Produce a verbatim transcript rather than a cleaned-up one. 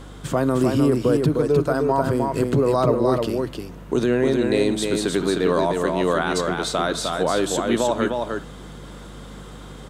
finally, finally here, but it took a little time off and, and, and put a lot of work in. Were there any names specifically they were offering you or asking besides? Well, I, we've all heard